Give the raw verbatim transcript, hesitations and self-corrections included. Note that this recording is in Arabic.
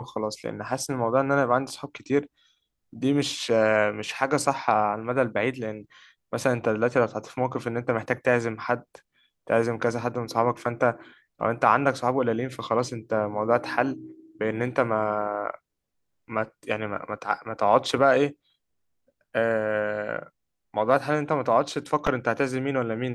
خلاص، لان حاسس ان الموضوع ان انا يبقى عندي صحاب كتير دي مش آه، مش حاجه صح على المدى البعيد. لان مثلا انت دلوقتي لو اتحطيت في موقف ان انت محتاج تعزم حد، تعزم كذا حد من صحابك، فانت لو انت عندك صحاب قليلين فخلاص انت الموضوع اتحل بان انت ما ما ت- يعني ما ما تع- ما تقعدش بقى ايه، آه، موضوع اتحل ان انت ما تقعدش تفكر انت هتعزم مين ولا مين.